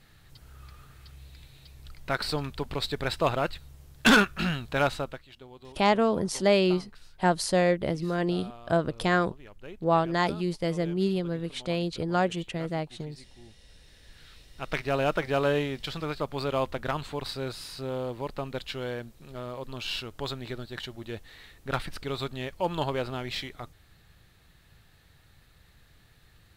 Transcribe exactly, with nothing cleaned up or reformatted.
tak som to proste prestal hrať. Cattle and slaves have served as money of account while not used as a medium of exchange in larger transactions. A tak ďalej, a tak ďalej. Čo som tak zatiaľ pozeral, tak Ground Forces War Thunder, čo je odnož pozemných jednotiek, čo bude graficky rozhodne o mnoho viac najvyšší.